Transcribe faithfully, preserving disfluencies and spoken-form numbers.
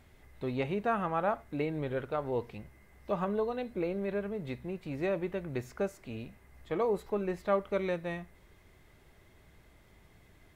तो यही था हमारा प्लेन मिरर का वर्किंग। तो हम लोगों ने प्लेन मिरर में जितनी चीज़ें अभी तक डिस्कस की, चलो उसको लिस्ट आउट कर लेते हैं।